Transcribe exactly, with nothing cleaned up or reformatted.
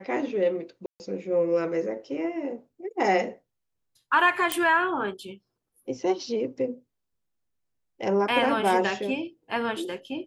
Aracaju é muito bom, São João lá, mas aqui é, é, Aracaju é aonde? em Sergipe, é lá É pra longe baixo. daqui? É longe daqui?